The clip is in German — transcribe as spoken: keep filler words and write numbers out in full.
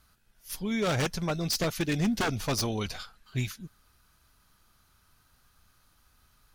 Früher hätte man uns dafür den Hintern versohlt, rief